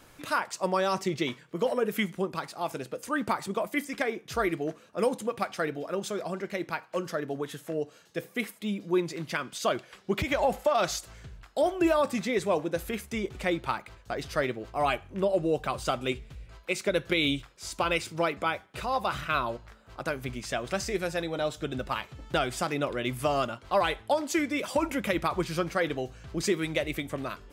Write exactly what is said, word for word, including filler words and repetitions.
Packs on my R T G. We've got a load of FIFA point packs after this, but three packs. We've got fifty K tradable, an ultimate pack tradable, and also a one hundred K pack untradable, which is for the fifty wins in champs. So we'll kick it off first on the R T G as well with the fifty K pack that is tradable. All right, not a walkout, sadly. It's going to be Spanish right back Carvajal. I don't think he sells. Let's see if there's anyone else good in the pack. No, sadly not really. Werner. All right, on to the one hundred K pack, which is untradable. We'll see if we can get anything from that.